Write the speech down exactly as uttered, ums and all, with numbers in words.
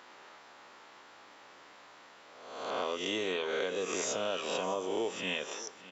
ева это писать у тебя мозгов нет